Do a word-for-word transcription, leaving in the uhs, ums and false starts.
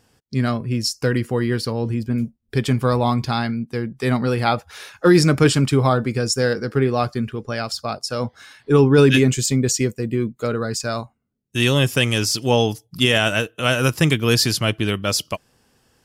You know, he's thirty-four years old. He's been pitching for a long time. They they don't really have a reason to push him too hard because they're they're pretty locked into a playoff spot. So it'll really be interesting to see if they do go to Rysell. The only thing is, well, yeah, I, I think Iglesias might be their best